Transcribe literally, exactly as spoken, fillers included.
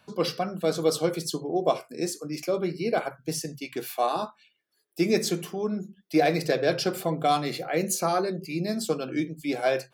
Super spannend, weil sowas häufig zu beobachten ist. Und ich glaube, jeder hat ein bisschen die Gefahr, Dinge zu tun, die eigentlich der Wertschöpfung gar nicht einzahlen, dienen, sondern irgendwie halt